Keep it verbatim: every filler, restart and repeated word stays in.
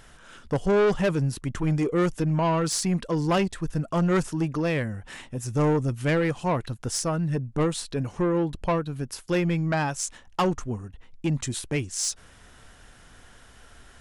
The whole heavens between the earth and Mars seemed alight with an unearthly glare, as though the very heart of the sun had burst and hurled part of its flaming mass outward into space.